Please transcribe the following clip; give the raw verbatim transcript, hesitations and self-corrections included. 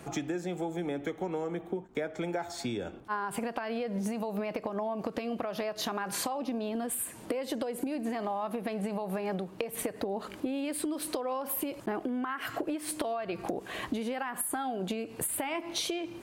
de Desenvolvimento Econômico, Kathleen Garcia. A Secretaria de Desenvolvimento Econômico tem um projeto chamado Sol de Minas. Desde dois mil e dezenove vem desenvolvendo esse setor e isso nos trouxe, né, um marco histórico de geração de sete